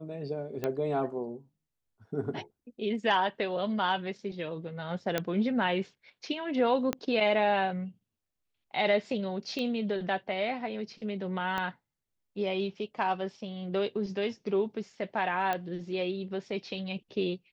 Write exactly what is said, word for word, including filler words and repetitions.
né? Já, já ganhava o... Exato, eu amava esse jogo. Nossa, era bom demais. Tinha um jogo que era, era assim, o time do- da terra e o time do mar. E aí ficava assim, do- os dois grupos separados, e aí você tinha que